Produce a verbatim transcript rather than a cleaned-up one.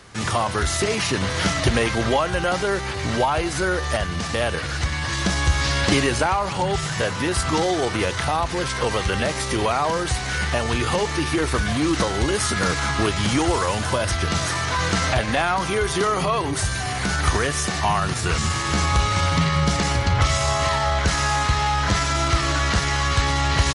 Conversation to make one another wiser and better. It is our hope that this goal will be accomplished over the next two hours, and we hope to hear from you, the listener, with your own questions. And now here's your host, Chris Arnzen.